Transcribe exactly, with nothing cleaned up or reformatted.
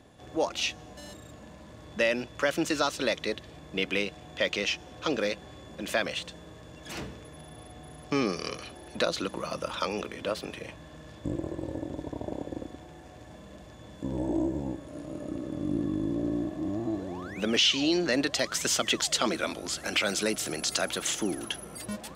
Watch. Then preferences are selected, nibbly, peckish, hungry, and famished. Hmm, he does look rather hungry, doesn't he? The machine then detects the subject's tummy rumbles and translates them into types of food.